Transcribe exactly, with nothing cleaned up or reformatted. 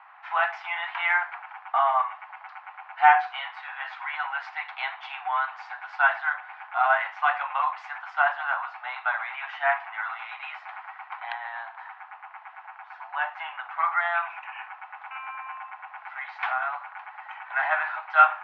Flex unit here, um, patched into this realistic M G one synthesizer. Uh, it's like a Moog synthesizer that was made by Radio Shack in the early eighties. And selecting the program, freestyle, and I have it hooked up